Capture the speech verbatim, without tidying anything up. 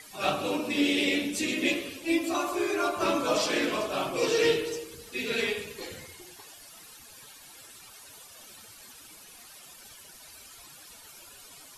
Att undim timigt inför fyråttan går sjöåttan och skit i det.